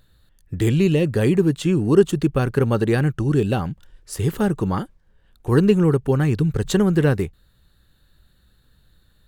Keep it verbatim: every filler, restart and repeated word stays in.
டெல்லில கைடு வச்சு ஊர சுத்தி பார்க்கற மாதிரியான டூர் எல்லாம் சேஃபா இருக்குமா? குழந்தைங்களோட போனா எதும் பிரச்சனை வந்துடாதே?